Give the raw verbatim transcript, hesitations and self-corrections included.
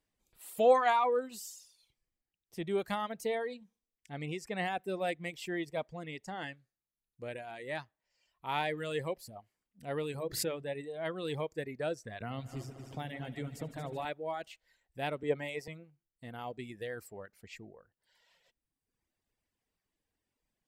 four hours to do a commentary. I mean, he's going to have to, like, make sure he's got plenty of time. But, uh, yeah, I really hope so. I really hope so that he, I really hope that he does that. I don't know if he's planning on doing some kind of live watch. That'll be amazing, and I'll be there for it for sure.